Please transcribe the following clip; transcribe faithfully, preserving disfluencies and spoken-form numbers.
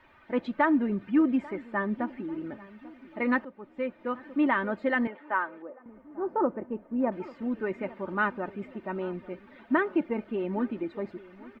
recitando in più di sessanta film. Renato Pozzetto Milano ce l'ha nel sangue, non solo perché qui ha vissuto e si è formato artisticamente, ma anche perché molti dei suoi successi